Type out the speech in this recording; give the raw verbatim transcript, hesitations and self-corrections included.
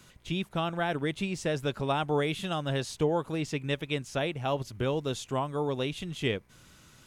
Chief Conrad Ritchie says the collaboration on the historically significant site helps build a stronger relationship.